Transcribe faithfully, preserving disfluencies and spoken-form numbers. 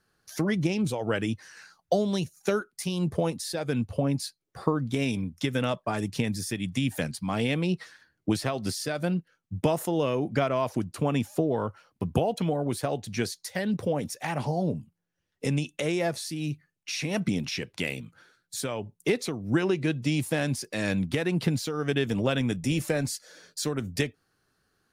three games already, only thirteen point seven points per game given up by the Kansas City defense. Miami was held to seven. Buffalo got off with twenty-four, but Baltimore was held to just ten points at home in the A F C Championship game. So it's a really good defense, and getting conservative and letting the defense sort of dictate